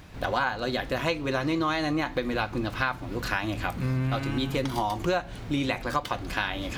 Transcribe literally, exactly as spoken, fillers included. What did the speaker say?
แต่ว่าเราอยากจะให้เวลาน้อยๆนั้นเนี่ยเป็นเวลาคุณภาพของลูกค้าไงครับเราถึงมีเทียนหอมเพื่อรีแลกซ์แล้วก็ผ่อนคลายไงครับ